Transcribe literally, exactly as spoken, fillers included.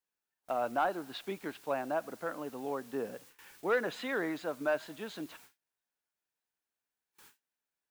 Uh, neither of the speakers planned that, but apparently the Lord did. We're in a series of messages and